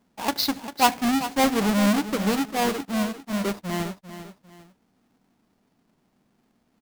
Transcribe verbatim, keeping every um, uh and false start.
Aksjefertakking folge de unieke winkode yn de dochmijn.